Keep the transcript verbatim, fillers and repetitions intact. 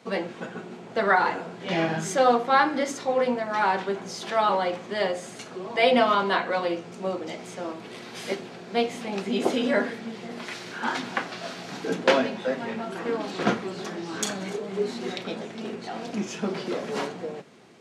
the rod. Yeah. So if I'm just holding the rod with the straw like this, they know I'm not really moving it, so it makes things easier. Good point, thank you. He's so cute.